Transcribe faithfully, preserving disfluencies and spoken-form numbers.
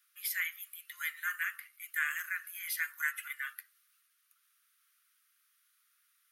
Giza egin dituen lanak eta agerraldi esanguratsuenak.